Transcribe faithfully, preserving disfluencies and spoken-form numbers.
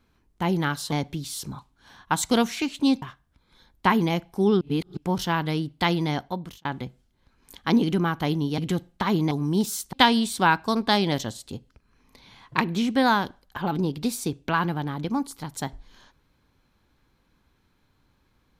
tajné písmo. A skoro všichni tajné kulty pořádají tajné obřady. A někdo má tajný, jak do tajného místa tají svá konta i neřesti. A když byla hlavně kdysi plánovaná demonstrace,